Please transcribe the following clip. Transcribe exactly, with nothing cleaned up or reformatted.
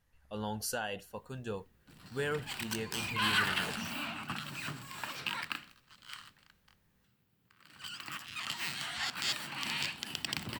alongside Facundo, where he gave interviews in English.